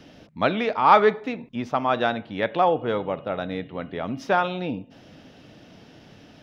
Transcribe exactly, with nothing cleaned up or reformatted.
మళ్ళీ ఆ వ్యక్తి ఈ సమాజానికి ఎట్లా ఉపయోగపడతాడనేటువంటి అంశాలని